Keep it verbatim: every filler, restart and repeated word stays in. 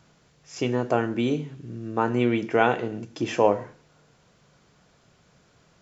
Sinnathamby Manindra and Kishore